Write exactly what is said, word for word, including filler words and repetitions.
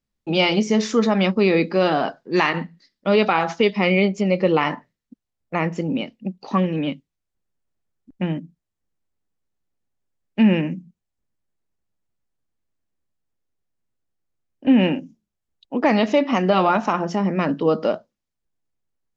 里面一些树上面会有一个篮，然后要把飞盘扔进那个篮篮子里面筐里面。嗯嗯嗯，我感觉飞盘的玩法好像还蛮多的。